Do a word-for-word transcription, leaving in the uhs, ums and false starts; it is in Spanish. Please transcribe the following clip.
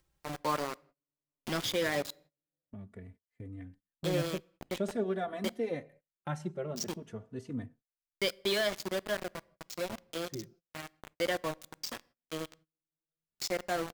Concordo. No llega a eso. Ok, genial. Bueno, eh, yo, yo seguramente... De, ah, sí, perdón, te sí. escucho, decime. Te, te iba a decir otra recomendación, es sí. la carretera con eh, cerca de un